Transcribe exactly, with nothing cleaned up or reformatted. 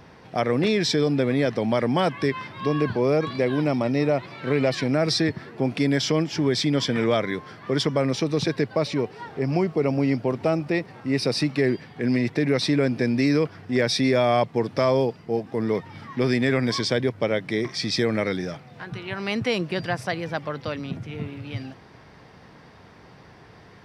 a reunirse, donde venir a tomar mate, donde poder de alguna manera relacionarse con quienes son sus vecinos en el barrio. Por eso para nosotros este espacio es muy pero muy importante y es así que el Ministerio así lo ha entendido y así ha aportado o con los, los dineros necesarios para que se hiciera una realidad. Anteriormente, ¿en qué otras áreas aportó el Ministerio de Vivienda?